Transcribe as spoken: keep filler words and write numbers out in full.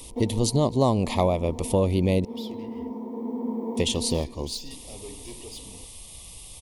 It was not long, however, before he made official circles.